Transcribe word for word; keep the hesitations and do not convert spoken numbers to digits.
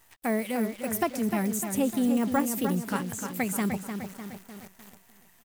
or, or expectant parents taking a breastfeeding class, for example.